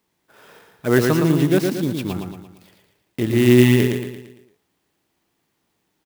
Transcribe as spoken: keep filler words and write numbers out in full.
A versão do mendigo é a seguinte, mano. Ele...